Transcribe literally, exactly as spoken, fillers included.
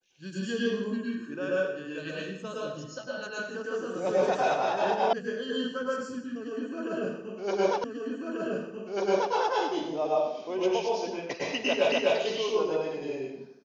Je dis, il est revenu, et là, il a réalisé ça, il dit, ça, la tête, ça, ça, ça. Et il fait mal, c'est lui, il fait mal. Il fait mal. Ouais, je pense que c'est. Il a quelque chose avec des.